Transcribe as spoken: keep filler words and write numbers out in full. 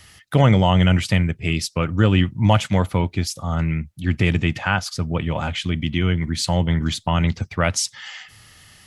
going along and understanding the pace, but really much more focused on your day-to-day tasks of what you'll actually be doing, resolving, responding to threats.